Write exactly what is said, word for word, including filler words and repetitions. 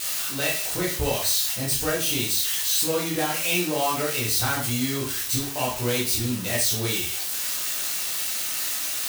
Let QuickBooks and spreadsheets slow you down any longer. It is time for you to upgrade to NetSuite.